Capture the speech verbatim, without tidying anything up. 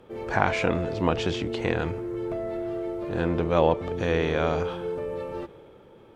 passion as much as you can and develop a uh,